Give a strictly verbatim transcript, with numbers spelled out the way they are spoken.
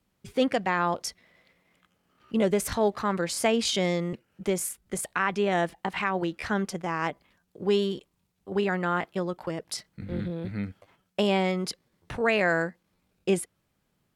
think about, you know, this whole conversation, this this idea of, of how we come to that, we we are not ill-equipped. Mm-hmm. Mm-hmm. And prayer is